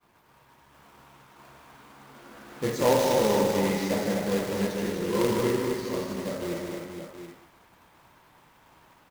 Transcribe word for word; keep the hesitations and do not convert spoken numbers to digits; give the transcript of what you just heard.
It's also the second place in history of the road race, something that we